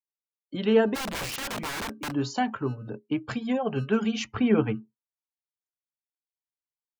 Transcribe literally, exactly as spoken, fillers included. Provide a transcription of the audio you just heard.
Il est abbé de Chavieux et de Saint-Claude et prieur de deux riches prieurés.